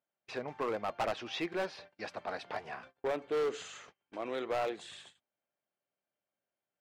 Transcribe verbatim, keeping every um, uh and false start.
en un problema para sus siglas y hasta para España. ¿Cuántos Manuel Valls